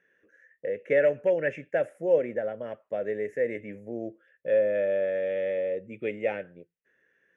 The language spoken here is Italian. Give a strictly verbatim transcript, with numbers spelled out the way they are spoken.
ehm, che era un po' una città fuori dalla mappa delle serie TV, ehm, di quegli anni.